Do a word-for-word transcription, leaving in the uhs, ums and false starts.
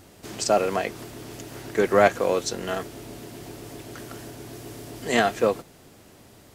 started to make good records, and uh, yeah, I feel